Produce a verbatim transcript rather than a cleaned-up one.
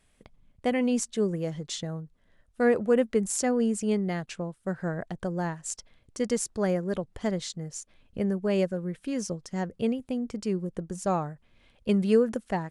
than her niece Julia had shown, for it would have been so easy and natural for her at the last to display a little pettishness in the way of a refusal to have anything to do with the bazaar, in view of the fact